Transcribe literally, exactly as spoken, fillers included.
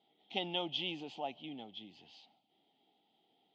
can know Jesus like you know Jesus.